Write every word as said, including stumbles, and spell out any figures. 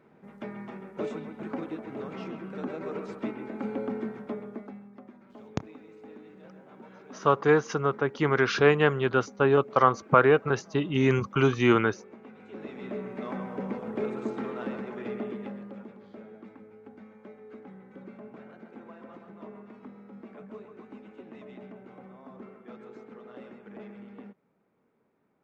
Осень приходит ночью, когда город спит. Соответственно, таким решениям недостает транспарентности и инклюзивности.